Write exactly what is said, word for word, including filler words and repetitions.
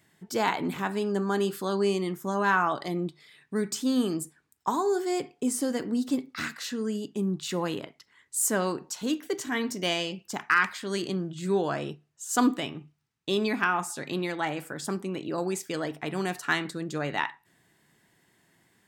debt and having the money flow in and flow out and routines, all of it is so that we can actually enjoy it. So take the time today to actually enjoy something in your house or in your life, or something that you always feel like, I don't have time to enjoy that.